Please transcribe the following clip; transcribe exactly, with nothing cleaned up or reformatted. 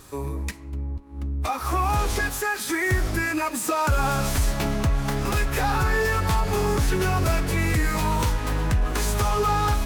А хочеться жити нам зараз, плекаємо мужньо надію.